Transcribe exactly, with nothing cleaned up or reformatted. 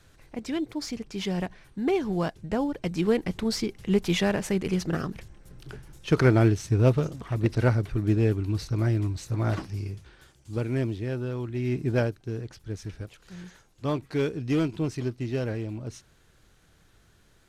الديوان التونسي للتجارة، ما هو دور الديوان التونسي للتجارة سيد إلياس بن عامر؟ شكرا على الاستضافة. حبيت أرحب في البداية بالمستمعين والمستمعات للبرنامج هذا ولإذاعة إكسبريس اف ام. دونك الديوان التونسي للتجارة هي مؤسسة